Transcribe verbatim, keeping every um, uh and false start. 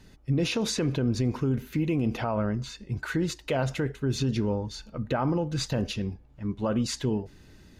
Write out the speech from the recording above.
Initial symptoms include feeding intolerance, increased gastric residuals, abdominal distension, and bloody stool.